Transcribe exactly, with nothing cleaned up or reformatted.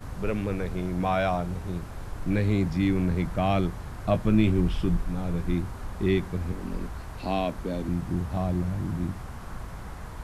ब्रह्म नहीं, माया नहीं, नहीं जीव नहीं काल, अपनी ही शुद्ध ना रही। एक है मन हा प्यारी दुहा लाली।